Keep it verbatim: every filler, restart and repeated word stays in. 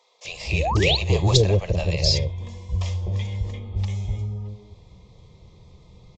Fingir que vive vuestras verdades.